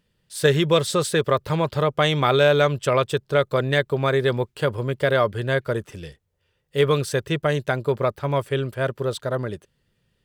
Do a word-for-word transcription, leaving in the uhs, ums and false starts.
ସେହି ବର୍ଷ ସେ ପ୍ରଥମ ଥର ପାଇଁ ମାଲୟାଲମ ଚଳଚ୍ଚିତ୍ର 'କନ୍ୟାକୁମାରୀ'ରେ ମୁଖ୍ୟ ଭୂମିକାରେ ଅଭିନୟ କରିଥିଲେ ଏବଂ ସେଥିପାଇଁ ତାଙ୍କୁ ପ୍ରଥମ ଫିଲ୍ମଫେୟାର ପୁରସ୍କାର ମିଳିଥିଲା ।